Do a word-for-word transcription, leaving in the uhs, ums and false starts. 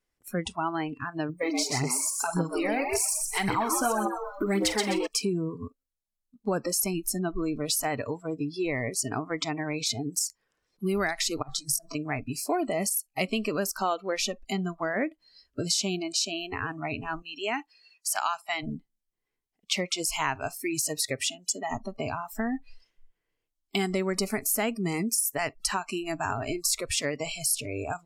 for dwelling on the richness of the lyrics and also returning to what the saints and the believers said over the years and over generations. We were actually watching something right before this. I think it was called Worship in the Word with Shane and Shane on Right Now Media. So often churches have a free subscription to that that they offer. And they were different segments that talking about in scripture the history of